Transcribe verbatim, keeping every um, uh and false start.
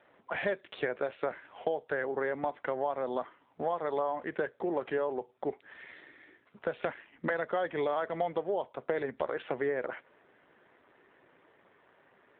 hetkiä tässä H T-urien matkan varrella. Varrella on itse kullakin ollut, kun tässä meillä kaikilla on aika monta vuotta pelin parissa vierä.